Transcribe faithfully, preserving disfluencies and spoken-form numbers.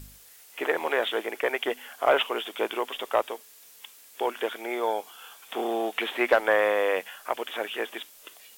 Και δεν είναι μόνο η Άσλο, γενικά είναι και άλλες σχολές του κέντρου, όπως το Κάτω Πολυτεχνείο, που κλειστήκαν από τις αρχές της